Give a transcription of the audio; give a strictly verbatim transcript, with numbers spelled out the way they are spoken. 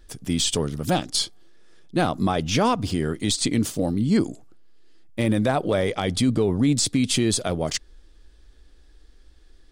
these sort of events. Now, my job here is to inform you. And in that way, I do go read speeches. I watch